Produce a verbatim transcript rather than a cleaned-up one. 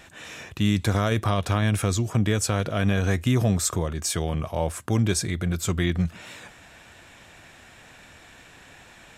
Die drei Parteien versuchen derzeit eine Regierungskoalition auf Bundesebene zu bilden.